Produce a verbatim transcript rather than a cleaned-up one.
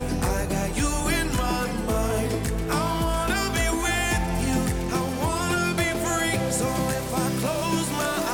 I got you in my mind. I wanna be with you. I wanna be free. So if I close my